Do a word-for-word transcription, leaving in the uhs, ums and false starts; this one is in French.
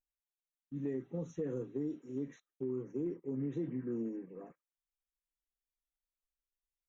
Il est conservé et exposé au musée du Louvre.